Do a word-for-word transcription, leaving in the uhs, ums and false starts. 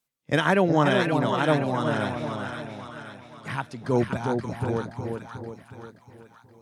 And I don't want to, you know, I don't want to have to go back and forth.